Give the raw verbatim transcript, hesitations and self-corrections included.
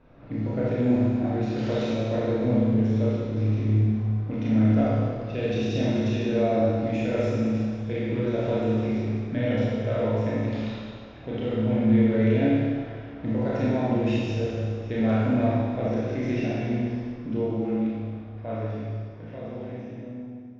Y poca tenemos a visto facem o parte bună de rezultate pozitive în ultima etapă, ceea ce știam că cei de la Timișoara sunt periculoși la fază de târziu. Meros dar au excelente jucători buni în duelul aerian. Din păcate nu am reușit să să marcăm la faza de târziu și am primit două goluri în faza finală. Pe faza ofensivă nu